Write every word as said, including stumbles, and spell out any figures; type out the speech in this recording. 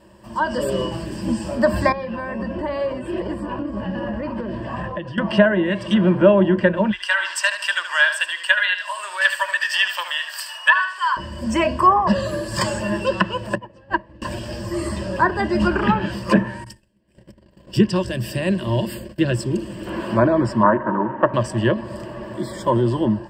Oh, the, the flavor, the taste is really good. And you carry it, even though you can only carry ten kilograms, and you carry it all the way from Medellin for me. Llegó. Arta, llegó el Ron. Hier taucht ein Fan auf. Wie heißt du? Mein Name ist Mike, hallo. Was machst du hier? Ich schaue hier so rum.